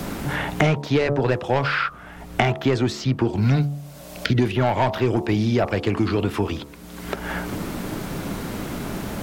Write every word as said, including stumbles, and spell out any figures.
Inquiets pour des proches, inquiets aussi pour nous, qui devions rentrer au pays après quelques jours d'euphorie.